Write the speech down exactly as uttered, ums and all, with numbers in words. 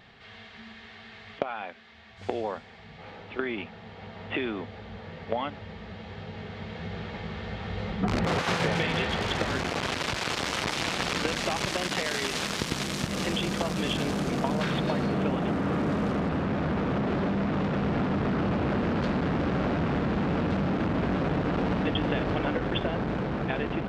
Five, four, three, two, one. Engines will start. Lift off of Antares. N G twelve mission. All up to flight facility. Engines at one hundred percent. Attitude